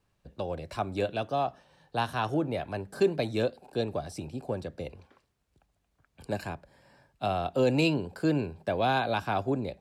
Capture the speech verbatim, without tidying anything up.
โตเนี่ยทำเยอะแล้วก็ราคาหุ้นเนี่ยมันขึ้นไปเยอะเกินกว่าสิ่งที่ควรจะเป็นนะครับเอ่อ earning ขึ้นแต่ว่าราคาหุ้นเนี่ย